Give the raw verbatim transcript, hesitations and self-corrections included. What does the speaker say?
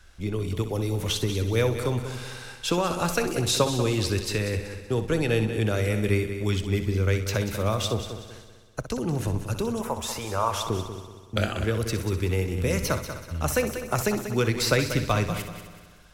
You know, you don't want to overstay your welcome. So I, I think in some ways that uh, you know, bringing in Unai Emery was maybe the right time for Arsenal. I don't know if I'm, I don't know if I'm seeing Arsenal relatively being any better. I think I think we're excited by the